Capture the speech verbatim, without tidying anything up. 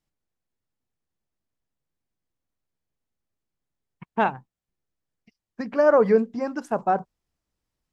Ja. Sí, claro, yo entiendo esa parte.